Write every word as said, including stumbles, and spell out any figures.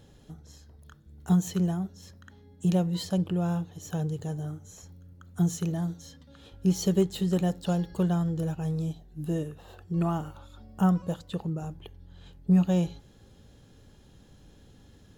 En silence, il a vu sa gloire et sa décadence. En silence, il s'est vêtu de la toile collante de l'araignée, veuve, noire, imperturbable, murée.